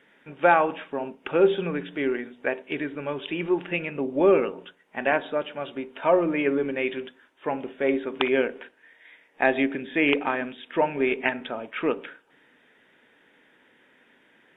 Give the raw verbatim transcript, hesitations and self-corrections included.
vouch from personal experience that it is the most evil thing in the world, and as such must be thoroughly eliminated from the face of the earth. As you can see, I am strongly anti-truth.